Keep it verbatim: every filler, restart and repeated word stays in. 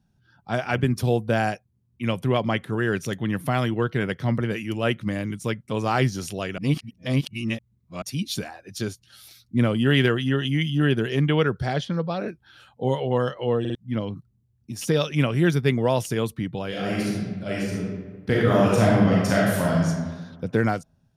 I, I've been told that, you know, throughout my career, it's like when you're finally working at a company that you like, man, it's like those eyes just light up. Teach that. It's just, you know, you're either you're you, you're either into it or passionate about it, or or or you know, sale. You know, here's the thing: we're all salespeople. I, I used to, I used to bicker all the time with my tech friends that they're not